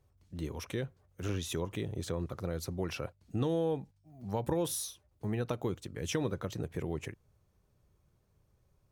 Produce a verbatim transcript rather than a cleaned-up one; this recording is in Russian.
девушки, режиссерки, если вам так нравится больше. Но вопрос у меня такой к тебе. О чем эта картина в первую очередь?